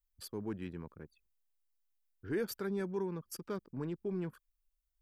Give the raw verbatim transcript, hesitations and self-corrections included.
о свободе и демократии. Живя в стране оборванных цитат, мы не помним